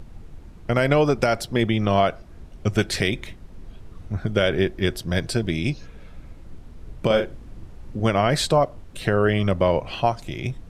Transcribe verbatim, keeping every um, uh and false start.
And I know that that's maybe not the take that it, it's meant to be, but when I stopped caring about hockey,